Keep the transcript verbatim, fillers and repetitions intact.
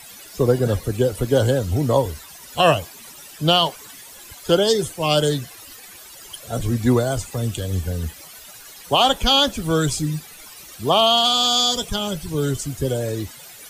So they're going to forget forget him. Who knows? All right. Now, today is Friday, as we do Ask Frank Anything. A lot of controversy. A lot of controversy today